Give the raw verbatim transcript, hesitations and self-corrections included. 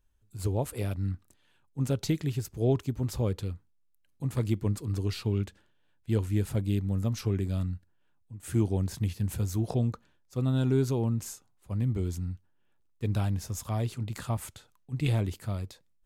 So auf Erden. Unser tägliches Brot gib uns heute. Und vergib uns unsere Schuld, wie auch wir vergeben unserem Schuldigern. Und führe uns nicht in Versuchung, sondern erlöse uns von dem Bösen. Denn dein ist das Reich und die Kraft und die Herrlichkeit